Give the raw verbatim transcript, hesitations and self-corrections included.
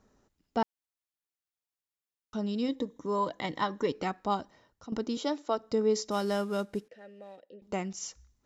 but continue to grow and upgrade their port competition for tourist dollars will become more intense